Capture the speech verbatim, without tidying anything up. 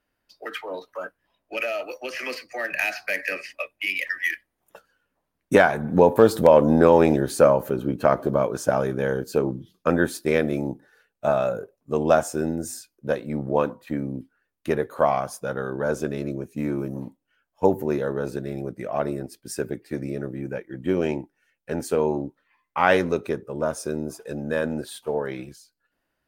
sports world. But what uh, what's the most important aspect of, of being interviewed? Yeah, well, first of all, knowing yourself, as we talked about with Sally there. So understanding uh, the lessons that you want to get across that are resonating with you and hopefully are resonating with the audience specific to the interview that you're doing. And so I look at the lessons and then the stories